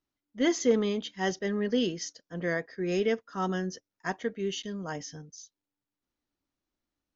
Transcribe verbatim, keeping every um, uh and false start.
This image has been released under a Creative Commons Attribution license.